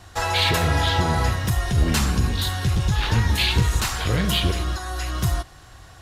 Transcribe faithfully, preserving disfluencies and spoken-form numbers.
Shang Tsung means friendship. Friendship?